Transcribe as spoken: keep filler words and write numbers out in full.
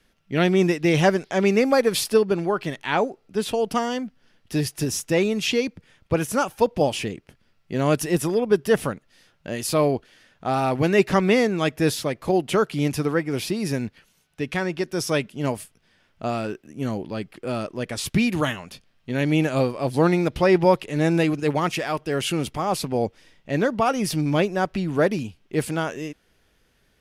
You know what I mean? They, they haven't, I mean, they might have still been working out this whole time to to stay in shape, but it's not football shape. You know, it's it's a little bit different. Uh, so uh, when they come in like this, like cold turkey into the regular season, they kind of get this like, you know, uh, you know, like uh, like a speed round. You know what I mean? Of of learning the playbook, and then they they want you out there as soon as possible, and their bodies might not be ready. If not, it,